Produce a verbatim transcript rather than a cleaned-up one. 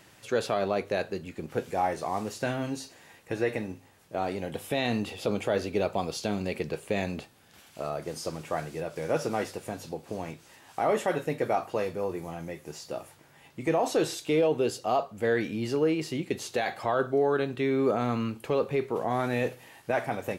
Stress how I like that, that you can put guys on the stones, because they can, uh, you know, defend. If someone tries to get up on the stone, they could defend uh, against someone trying to get up there. That's a nice defensible point. I always try to think about playability when I make this stuff. You could also scale this up very easily, so you could stack cardboard and do um, toilet paper on it, that kind of thing.